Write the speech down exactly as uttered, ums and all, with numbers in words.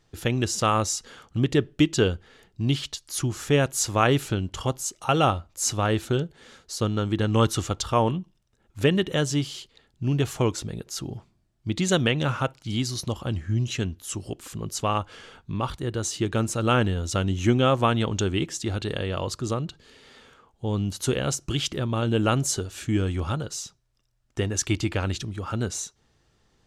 Gefängnis saß und mit der Bitte, nicht zu verzweifeln, trotz aller Zweifel, sondern wieder neu zu vertrauen, wendet er sich nun der Volksmenge zu. Mit dieser Menge hat Jesus noch ein Hühnchen zu rupfen. Und zwar macht er das hier ganz alleine. Seine Jünger waren ja unterwegs, die hatte er ja ausgesandt. Und zuerst bricht er mal eine Lanze für Johannes. Denn es geht hier gar nicht um Johannes.